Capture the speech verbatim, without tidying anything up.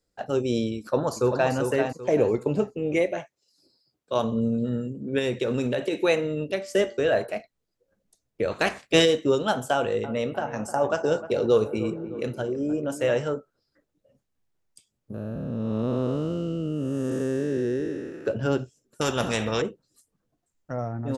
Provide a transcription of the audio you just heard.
thôi vì có một số cái nó sẽ thay đổi công thức ghép ấy. Còn về kiểu mình đã chơi quen cách xếp với lại cách kiểu cách kê tướng làm sao để ném vào hàng sau các thứ kiểu rồi thì em thấy nó sẽ ấy hơn. Cận hơn hơn là ngày mới. Rồi,